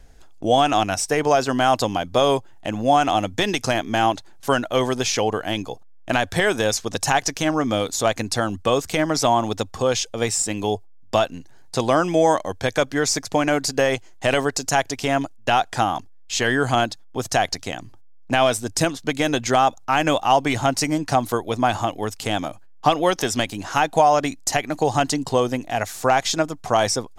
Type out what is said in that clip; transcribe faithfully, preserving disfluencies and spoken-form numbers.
one on a stabilizer mount on my bow, and one on a bendy clamp mount for an over-the-shoulder angle. And I pair this with a Tactacam remote so I can turn both cameras on with the push of a single button. To learn more or pick up your six point oh today, head over to Tactacam dot com. Share your hunt with Tactacam. Now, as the temps begin to drop, I know I'll be hunting in comfort with my Huntworth camo. Huntworth is making high-quality, technical hunting clothing at a fraction of the price of